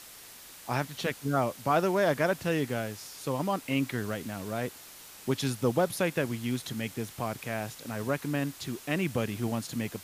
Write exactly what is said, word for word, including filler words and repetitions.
I have to check it out. By the way, I gotta tell you guys, so I'm on Anchor right now, right? Which is the website that we use to make this podcast, and I recommend to anybody who wants to make a